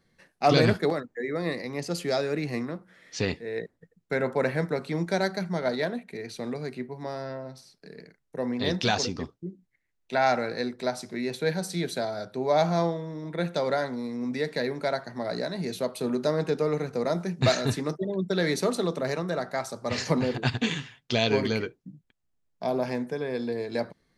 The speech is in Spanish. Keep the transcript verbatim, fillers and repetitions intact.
A menos Claro, que, bueno, que vivan en, en esa ciudad de origen, ¿no? sí, Eh, pero, por ejemplo, aquí un Caracas Magallanes, que son los equipos más eh, el prominentes, por decirlo clásico. así. Claro, el, el clásico. Y eso es así, o sea, tú vas a un restaurante en un día que hay un Caracas Magallanes y eso absolutamente todos los restaurantes, va- si no tienen un televisor, se lo trajeron de la casa para ponerlo, Claro, porque claro. a la gente le, le, le